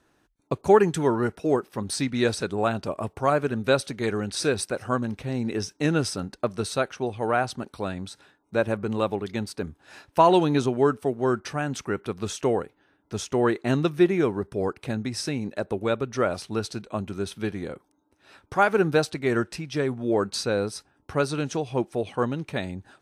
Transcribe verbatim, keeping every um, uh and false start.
According to a report from C B S Atlanta, a private investigator insists that Herman Cain is innocent of the sexual harassment claims that have been leveled against him. Following is a word-for-word transcript of the story. The story and the video report can be seen at the web address listed under this video. Private investigator T J Ward says presidential hopeful Herman Cain